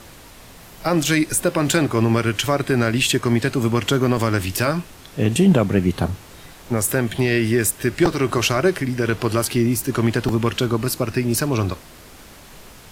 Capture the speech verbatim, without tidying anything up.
Andrzej Stepanczenko, numer czwarty na liście Komitetu Wyborczego Nowa Lewica. Dzień dobry, witam. Następnie jest Piotr Koszarek, lider podlaskiej listy Komitetu Wyborczego Bezpartyjni Samorządowi.